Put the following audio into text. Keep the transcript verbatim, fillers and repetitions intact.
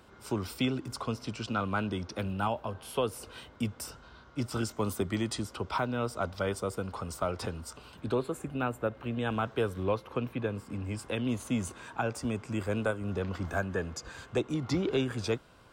fulfill its constitutional mandate and now outsource it its responsibilities to panels, advisors, and consultants. It also signals that Premier Matbe has lost confidence in his M E Cs, ultimately rendering them redundant. The E D A rejected